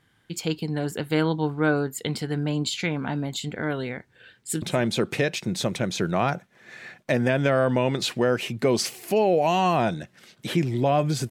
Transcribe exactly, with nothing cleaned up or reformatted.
taken those available roads into the mainstream I mentioned earlier. Sometimes they're pitched and sometimes they're not. And then there are moments where he goes full on. He loves